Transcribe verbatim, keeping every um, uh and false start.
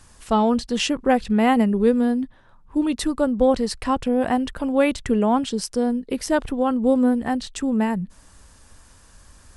found the shipwrecked men and women, whom he took on board his cutter and conveyed to Launceston, except one woman and two men.